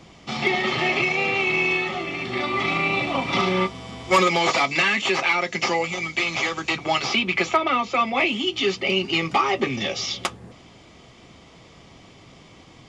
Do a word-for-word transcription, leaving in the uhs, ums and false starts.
One of the most obnoxious, out-of-control human beings you ever did want to see, because somehow, some way, he just ain't imbibing this.